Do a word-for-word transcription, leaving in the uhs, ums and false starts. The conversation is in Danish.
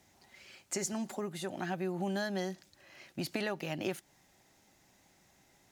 Til sådan nogle produktioner har vi jo hundrede med. Vi spiller jo gerne efter.